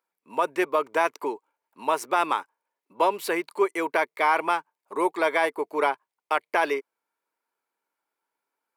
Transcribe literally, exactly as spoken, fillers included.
मध्य बगदादको मस्बामा बमसहितको एउटा कारमा रोक लगाएको कुरा अट्टाले